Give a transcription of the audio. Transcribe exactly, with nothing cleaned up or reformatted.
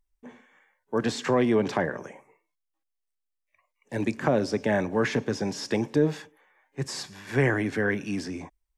or destroy you entirely. And because, again, worship is instinctive, it's very, very easy